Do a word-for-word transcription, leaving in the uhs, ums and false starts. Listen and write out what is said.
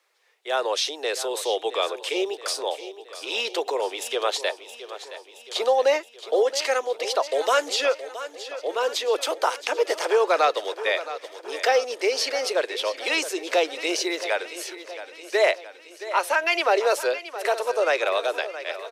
いやあの新年早々僕あの K ミックスのいいところを見つけまして、昨日ねお家から持ってきたおまんじゅうおまんじゅうをちょっと温めて食べようかなと思って、にかいに電子レンジがあるでしょ。唯一にかいに電子レンジがあるんです。であさんがいにもあります。使ったことないから分かんない。